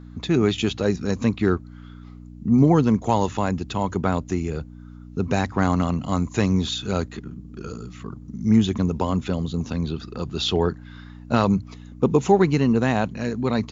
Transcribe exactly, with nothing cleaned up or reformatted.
too. It's just I, I think you're more than qualified to talk about the uh, the background on on things uh, uh, for music in the Bond films and things of of the sort. Um, but before we get into that, uh, what I